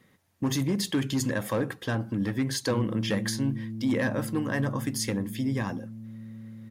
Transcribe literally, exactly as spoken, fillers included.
Motiviert durch diesen Erfolg planten Livingstone und Jackson die Eröffnung einer offiziellen Filiale.